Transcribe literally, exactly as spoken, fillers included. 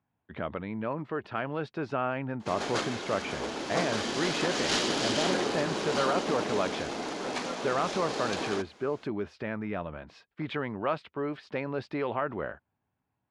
A company known for timeless design and thoughtful construction and free shipping, and that extends to their outdoor collection. Their outdoor furniture is built to withstand the elements, featuring rust-proof stainless steel hardware,